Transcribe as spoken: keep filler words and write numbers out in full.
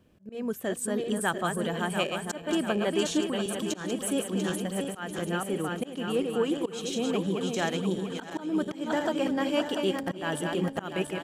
में मुसलसल इजाफा हो रहा है, जबकि बांग्लादेशी पुलिस की जानिब से उन्हें सरहद पार करने से रोकने के लिए कोई कोशिशें नहीं की जा रही। अक़वाम मुत्तहिदा का कहना है कि एक अंदाजे के मुताबिक